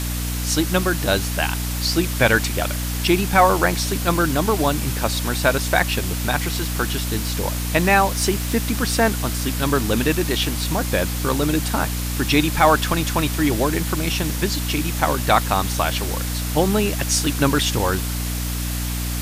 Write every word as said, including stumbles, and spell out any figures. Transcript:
Sleep Number does that. Sleep better together. J D Power ranks Sleep Number number one in customer satisfaction with mattresses purchased in-store. And now, save fifty percent on Sleep Number Limited Edition Smart Bed for a limited time. For J D Power twenty twenty-three award information, visit j d power dot com slash awards. Only at Sleep Number stores.